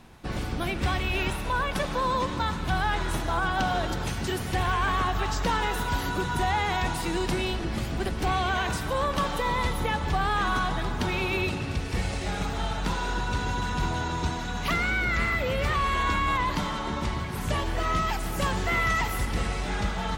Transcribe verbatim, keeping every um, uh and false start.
My body is mindful, my heart is smart. Just average daughters who dare to dream with a punch full of dance, yeah, wild and free. Hey, yeah. So fast, so fast.